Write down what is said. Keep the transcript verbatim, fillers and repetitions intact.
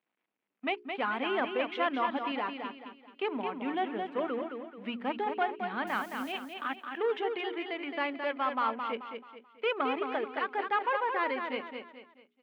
મેં ક્યારેય અપેક્ષા નહોતી રાખી કે મોડ્યુલર રસોડું વિગતો પર ધ્યાન આપીને આટલું જટિલ રીતે ડિઝાઇન કરવામાં આવશે. તે મારી કલ્પના કરતાં પણ વધારે છે.